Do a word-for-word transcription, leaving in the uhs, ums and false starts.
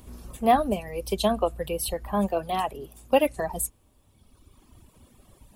Now married to Jungle producer Congo Natty, Whitaker has